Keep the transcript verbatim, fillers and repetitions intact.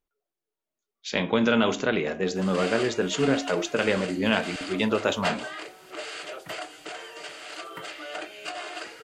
Se encuentra en Australia, desde Nueva Gales del Sur hasta Australia Meridional, incluyendo Tasmania.